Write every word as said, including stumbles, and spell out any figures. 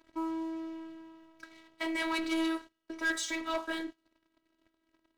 And then we do the third string open,